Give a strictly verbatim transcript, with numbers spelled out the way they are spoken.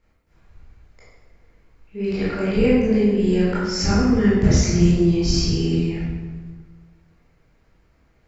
великолепный век самая последняя серия